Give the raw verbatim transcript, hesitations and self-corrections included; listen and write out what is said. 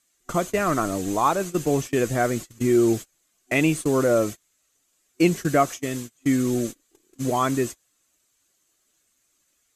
cut down on a lot of the bullshit of having to do any sort of introduction to Wanda's